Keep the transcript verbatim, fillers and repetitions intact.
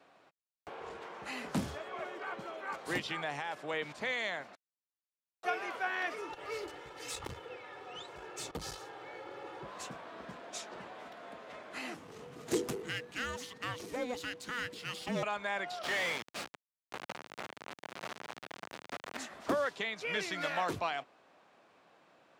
Reaching the halfway. Tan. Defense. He gives as full as he takes. You saw it on that exchange. Hurricanes missing the mark by a